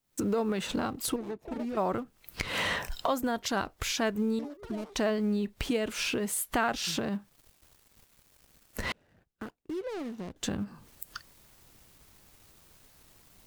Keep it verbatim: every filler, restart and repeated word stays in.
domyślam, słowo prior oznacza przedni, naczelni, pierwszy, starszy. A ile rzeczy